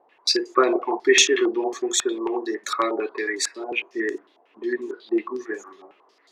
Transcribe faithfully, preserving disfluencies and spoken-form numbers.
Cette panne empêchait le bon fonctionnement des trains d'atterrissage et d'une des gouvernes.